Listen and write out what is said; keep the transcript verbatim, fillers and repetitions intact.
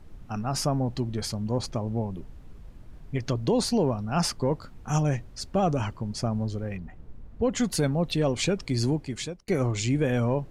a na samotu, kde som dostal vodu. Je to doslova naskok, ale s padákom samozrejme. Počuť sem odtiaľ všetky zvuky všetkého živého